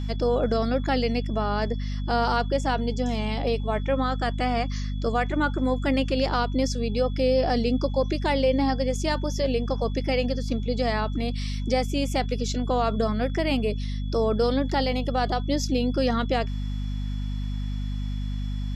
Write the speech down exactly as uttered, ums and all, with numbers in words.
तो डाउनलोड कर लेने के बाद आपके सामने जो है एक वाटर मार्क आता है। तो वाटर मार्क रिमूव करने के लिए आपने उस वीडियो के लिंक को कॉपी कर लेना है। अगर जैसे आप उस लिंक को कॉपी करेंगे तो सिंपली जो है आपने जैसे इस एप्लीकेशन को आप डाउनलोड करेंगे तो डाउनलोड कर लेने के बाद आपने उस लिंक को यहाँ पे